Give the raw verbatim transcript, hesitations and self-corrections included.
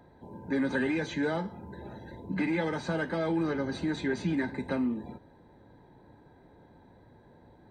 de nuestra querida ciudad. Quería abrazar a cada uno de los vecinos y vecinas que están